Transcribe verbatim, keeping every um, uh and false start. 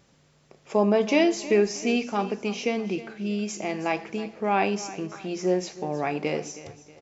For mergers we'll see competition decrease and likely price increases for riders